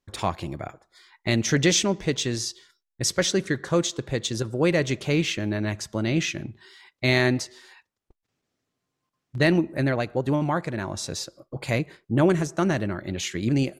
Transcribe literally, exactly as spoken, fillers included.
talking about. And traditional pitches, especially if you're coached the pitches, avoid education and explanation. And then, and they're like, well, do a market analysis. Okay. No one has done that in our industry. Even the